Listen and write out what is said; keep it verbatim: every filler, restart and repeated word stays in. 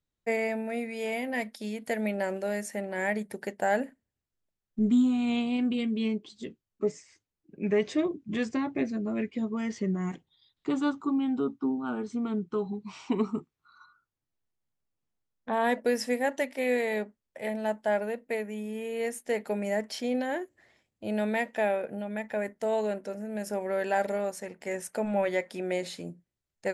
Eh, muy bien, aquí terminando de cenar. ¿Y tú qué tal? Bien, bien, bien. Pues, yo- pues, de hecho, yo estaba pensando a ver qué hago de cenar. ¿Qué estás comiendo tú? A ver si me antojo. Ay, pues fíjate que en la tarde pedí este comida china y no me acabé, no me acabé todo, entonces me sobró el arroz, el que es como yakimeshi.